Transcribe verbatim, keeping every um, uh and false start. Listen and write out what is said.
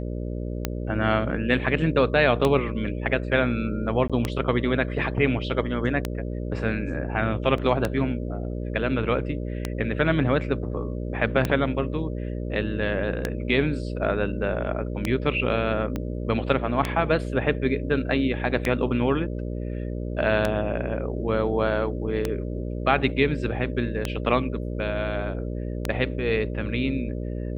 انا اللي الحاجات اللي انت قلتها يعتبر من الحاجات فعلا اللي برضه مشتركه بيني وبينك، في حاجتين مشتركه بيني وبينك، بس هن- هنتطرق لواحده فيهم في كلامنا دلوقتي. ان فعلا من الهوايات اللي ب- بحبها فعلا برضه ال- الجيمز على ال- على الكمبيوتر، آه، بمختلف انواعها. بس بحب جدا اي حاجه فيها الاوبن وورلد. آه و و و- وبعد الجيمز بحب الشطرنج، ب- بحب التمرين.